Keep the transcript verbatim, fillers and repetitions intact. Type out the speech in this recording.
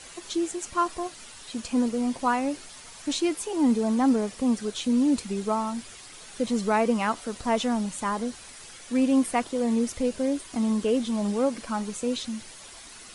"Of Jesus, Papa?" she timidly inquired, for she had seen him do a number of things which she knew to be wrong, such as riding out for pleasure on the Sabbath, reading secular newspapers, and engaging in worldly conversation.